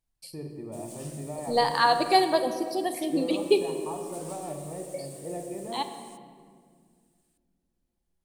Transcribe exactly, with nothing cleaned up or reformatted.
خسرت بقى، فانت بقى لا يعني على فكره انا ما بغشكش، انا خلي تروح تحضر بقى شوية أسئلة كده.